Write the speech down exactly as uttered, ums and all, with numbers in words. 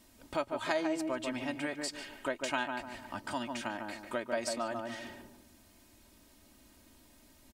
Purple Haze by Jimi Hendrix, great track, iconic track, great bass line.